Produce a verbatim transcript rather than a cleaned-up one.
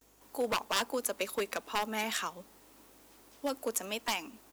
กูบอกว่ากูจะไปคุยกับพ่อแม่เขาว่ากูจะไม่แต่ง